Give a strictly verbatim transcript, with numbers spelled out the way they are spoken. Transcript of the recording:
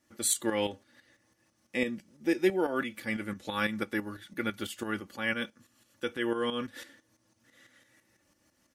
the scroll, and they, they were already kind of implying that they were going to destroy the planet that they were on.